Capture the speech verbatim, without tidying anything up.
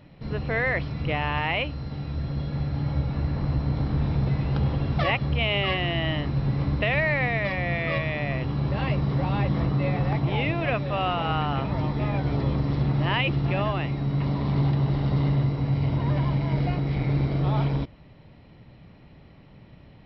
The first guy. Second. Third. Nice ride right there. That guy beautiful. Nice going.